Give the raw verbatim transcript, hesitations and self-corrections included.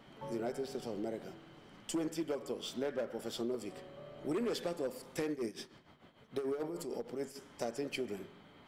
in the United States of America. twenty doctors led by Professor Novick. Within the span of ten days, they were able to operate thirteen children